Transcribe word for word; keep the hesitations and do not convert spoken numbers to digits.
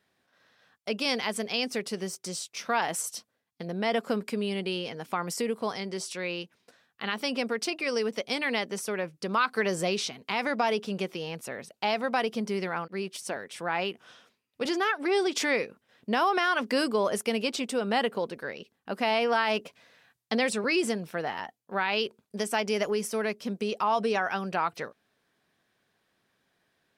Again, as an answer to this distrust in the medical community and the pharmaceutical industry, and I think in particularly with the internet, this sort of democratization, everybody can get the answers. Everybody can do their own research, right? Which is not really true. No amount of Google is going to get you to a medical degree, okay? Like, and there's a reason for that, right? This idea that we sort of can be all be our own doctor.